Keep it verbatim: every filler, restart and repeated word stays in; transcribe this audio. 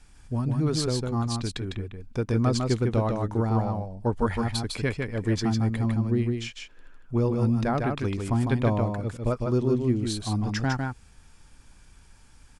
One who is so constituted that they must give a dog a growl, or perhaps a kick every time they come in reach, will undoubtedly find a dog of but little use on the trap.